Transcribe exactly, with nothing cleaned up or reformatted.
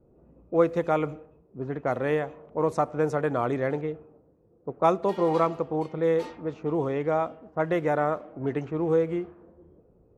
वो इत्थे कल विजिट कर रहे हैं और वो सत्त दिन साढ़े नाल ही रहणगे। तो कल तो प्रोग्राम कपूरथले में शुरू होएगा, साढ़े ग्यारह मीटिंग शुरू होएगी।